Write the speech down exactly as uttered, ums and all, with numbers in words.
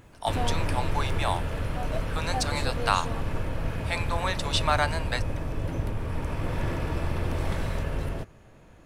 엄중 경보이며 목표는 정해졌다. 행동을 조심하라는 메